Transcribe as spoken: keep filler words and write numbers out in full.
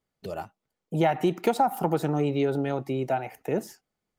τώρα. Γιατί ποιος άνθρωπος είναι ο ίδιος με ό,τι ήταν χτες?